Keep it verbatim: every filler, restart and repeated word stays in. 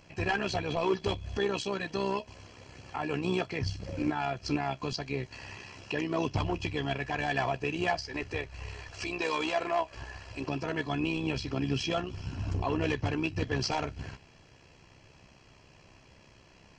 veteranos, a los adultos, pero sobre todo a los niños, que es una, es una cosa que, que a mí me gusta mucho y que me recarga las baterías. En este fin de gobierno, encontrarme con niños y con ilusión a uno le permite pensar